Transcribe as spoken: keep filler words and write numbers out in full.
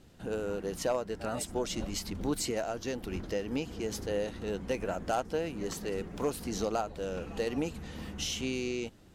Rețeaua de transport și distribuție a agentului termic este degradată, este prost izolată termic și